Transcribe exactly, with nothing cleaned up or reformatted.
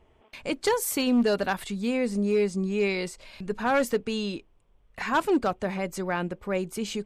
It does seem, though, that after years and years and years, the powers that be haven't got their heads around the parade's issue.